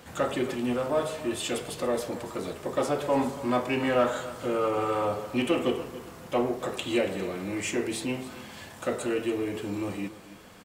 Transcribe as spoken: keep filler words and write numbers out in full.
Как ее тренировать, я сейчас постараюсь вам показать. Показать вам на примерах э, не только того, как я делаю, но еще объясню, как делают многие.